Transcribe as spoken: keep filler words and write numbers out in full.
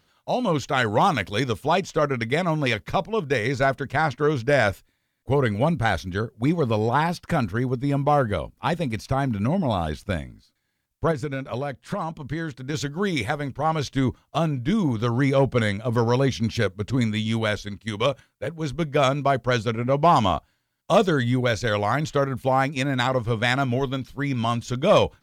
Almost ironically, the flight started again only a couple of days after Castro's death. Quoting one passenger, "We were the last country with the embargo. I think it's time to normalize things." President-elect Trump appears to disagree, having promised to undo the reopening of a relationship between the U S and Cuba that was begun by President Obama. Other U S airlines started flying in and out of Havana more than three months ago.